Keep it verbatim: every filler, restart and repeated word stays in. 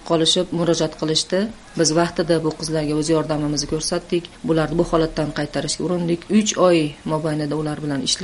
qolishib murojaat qilishdi. Biz vaqtida bu qizlarga o'z yordamimizni ko'rsatdik. Bularni bu holatdan qaytarishga urindik. uch oy mobaynida ular bilan ishladik.